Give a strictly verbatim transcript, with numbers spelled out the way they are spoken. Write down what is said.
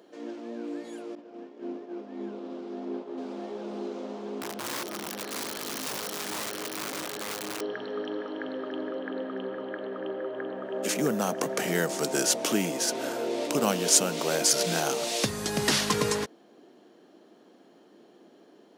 If you are not prepared for this, please put on your sunglasses now.